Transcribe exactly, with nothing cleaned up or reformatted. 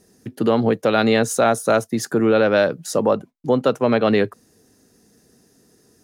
úgy tudom, hogy talán ilyen száz-száztíz körül eleve szabad vontatva, meg anélkül